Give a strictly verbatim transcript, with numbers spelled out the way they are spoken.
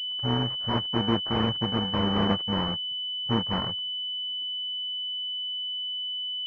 Path has to be transited by word of mouth. Two paths.